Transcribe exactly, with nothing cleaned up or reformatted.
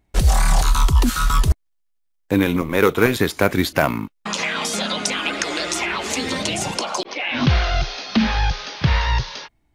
En el número tres está Tristán.